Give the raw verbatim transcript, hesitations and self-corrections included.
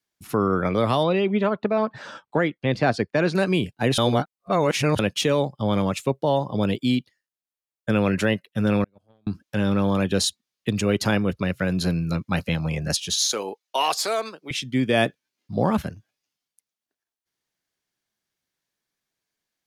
for another holiday we talked about. Great, fantastic. That is not me. I just oh, my, oh, I want to chill. I want to watch football. I want to eat, and I want to drink, and then I want to go home, and I want to just enjoy time with my friends and my family. And that's just so awesome. We should do that more often.